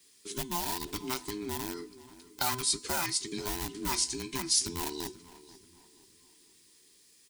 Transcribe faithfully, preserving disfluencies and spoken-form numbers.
The wall, but nothing more. I was surprised to behold rusting against the wall.